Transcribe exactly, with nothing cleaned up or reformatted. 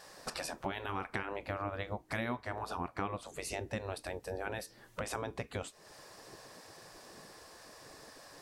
que se pueden abarcar, mi querido Rodrigo. Creo que hemos abarcado lo suficiente. Nuestra intención es precisamente que os